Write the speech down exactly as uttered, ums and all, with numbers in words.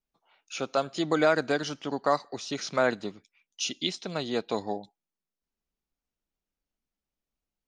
Що там ті боляри держать у руках усіх смердів? Чи істина є того?